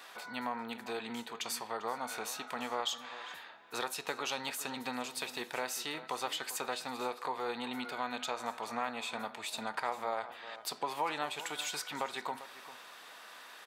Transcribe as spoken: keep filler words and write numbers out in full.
Nie mam nigdy limitu czasowego na sesji, ponieważ z racji tego, że nie chcę nigdy narzucać tej presji, bo zawsze chcę dać ten dodatkowy, nielimitowany czas na poznanie się, na pójście na kawę, co pozwoli nam się czuć wszystkim bardziej komfortowo.